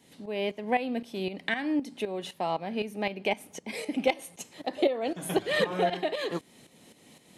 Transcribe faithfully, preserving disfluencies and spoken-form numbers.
with Ray McCune and George Farmer, who's made a guest guest appearance.